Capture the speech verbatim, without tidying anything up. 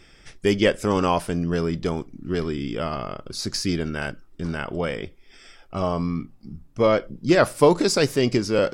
they get thrown off and really don't really uh, succeed in that in that way. Um, but yeah, focus I think is a